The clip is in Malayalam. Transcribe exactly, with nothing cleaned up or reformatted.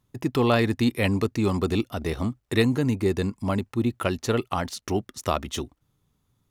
ആയിരത്തി തൊള്ളായിരത്തി എൺപത്തിയൊമ്പതിൽ അദ്ദേഹം Ranganiketan Manipuri cultural arts troupe സ്ഥാപിച്ചു.